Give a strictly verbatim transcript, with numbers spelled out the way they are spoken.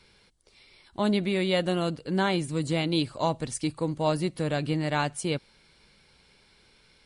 On je bio jedan od najizvođenijih operskih kompozitora generacije.